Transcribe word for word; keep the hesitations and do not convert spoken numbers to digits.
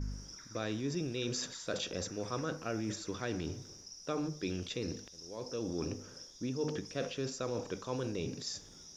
By using names such as Muhammad Arif Suhaimi, Thum Ping Tjin and Walter Woon, we hope to capture some of the common names.